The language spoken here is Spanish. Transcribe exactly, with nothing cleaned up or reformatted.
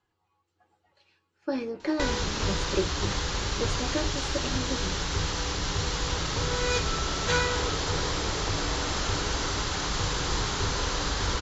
Fue educada de manera estricta, destacándose en el budismo.